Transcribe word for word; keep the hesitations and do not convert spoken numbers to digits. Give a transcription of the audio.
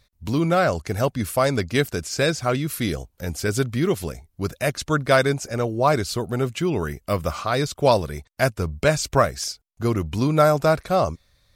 Blue Nile can help you find the gift that says how you feel and says it beautifully, with expert guidance and a wide assortment of jewelry of the highest quality at the best price. Go to Blue Nile dot com.